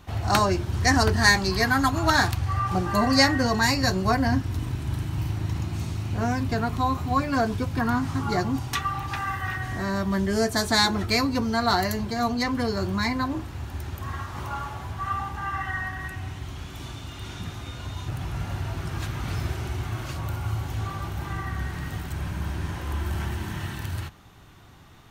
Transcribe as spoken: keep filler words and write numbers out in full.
Ôi, cái hơi than gì cho nó nóng quá. Mình cũng không dám đưa máy gần quá nữa. Đó, cho nó khói khói lên chút cho nó hấp dẫn. À, mình đưa xa xa mình kéo zoom nó lại chứ không dám đưa gần máy nóng.